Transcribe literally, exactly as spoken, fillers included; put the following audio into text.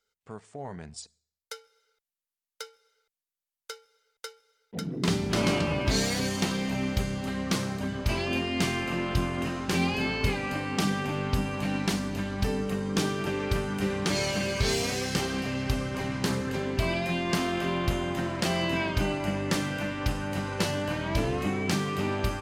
performance.